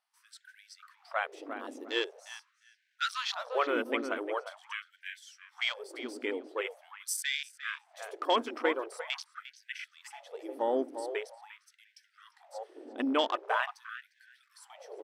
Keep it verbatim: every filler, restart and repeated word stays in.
this crazy contraption as it is. One of the things I wanted to do with this realistic scale playthrough is say just to concentrate on space planes initially, essentially evolve the space planes into rockets, and not abandon it, switch over